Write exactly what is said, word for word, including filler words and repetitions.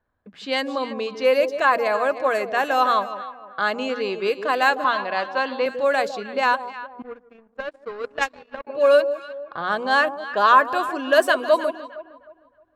एपशींत मम्मीचेर एक कार्यावळ पळयतालों हांव आनी रेंवेखाला भांगराचो लेपोड आशिल्ल्या मुर्तींचो सोद लागिल्लो पळोवन आंगार कांटो फुल्लो सामको म्हज्या.